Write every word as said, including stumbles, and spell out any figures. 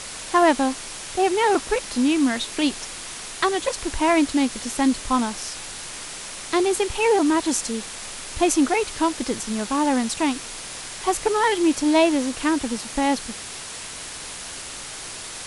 However, they have now equipped a numerous fleet, and are just preparing to make a descent upon us. And His Imperial Majesty, placing great confidence in your valour and strength, has commanded me to lay this account of his affairs before